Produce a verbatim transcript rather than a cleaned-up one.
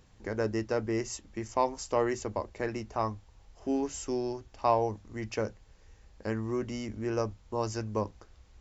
in the database we found stories about Kelly Tang, Hu Tsu Tau Richard and Rudy William Mosbergen